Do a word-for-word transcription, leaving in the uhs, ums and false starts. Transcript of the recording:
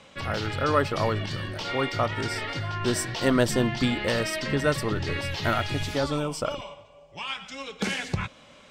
advertisers. Everybody should always be doing that. Boycott this this M S N B S, because that's what it is. And I'll catch you guys on the other side.